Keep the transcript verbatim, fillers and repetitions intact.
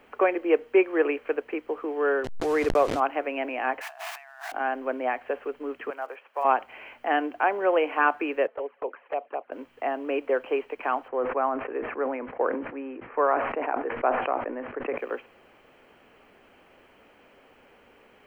It's going to be a big relief for the people who were worried about not having any access there, and when the access was moved to another spot. And I'm really happy that those folks stepped up and, and made their case to council as well, and said it's really important we for us to have this bus stop in this particular